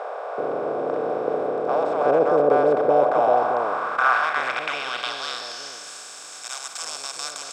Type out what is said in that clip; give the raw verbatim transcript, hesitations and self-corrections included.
I also had another basketball call.